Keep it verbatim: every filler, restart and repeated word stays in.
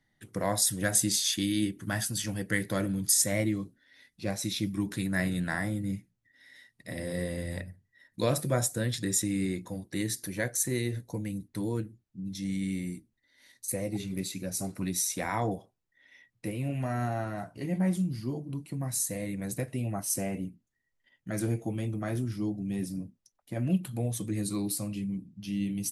próximo, já assisti, por mais que não seja um repertório muito sério, já assisti Brooklyn Nine-Nine. É, gosto bastante desse contexto, já que você comentou de séries de investigação policial, tem uma. Ele é mais um jogo do que uma série, mas até tem uma série, mas eu recomendo mais o jogo mesmo, que é muito bom sobre resolução de, de